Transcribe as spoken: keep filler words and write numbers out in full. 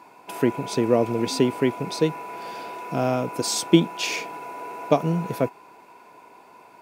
frequency rather than the receive frequency. Uh, the speech button, if I